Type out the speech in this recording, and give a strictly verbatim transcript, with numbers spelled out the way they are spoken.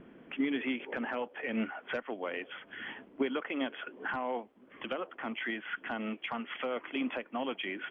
community can help in several ways. We're looking at how developed countries can transfer clean technologies